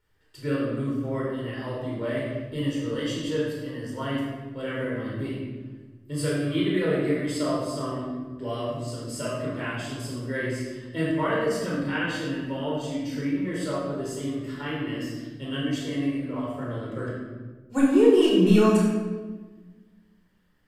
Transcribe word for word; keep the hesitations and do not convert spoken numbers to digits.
to be able to move forward in a healthy way in his relationships, in his life, whatever it might be. And so you need to be able to give yourself some love, some self-compassion, some grace. And part of this compassion involves you treating yourself with the same kindness and understanding you can offer another person. When you need meal